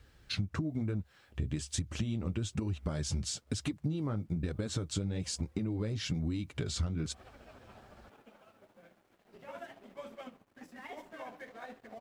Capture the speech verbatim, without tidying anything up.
Tugenden, der Disziplin und des Durchbeißens. Es gibt niemanden, der besser zur nächsten Innovation Week des Handels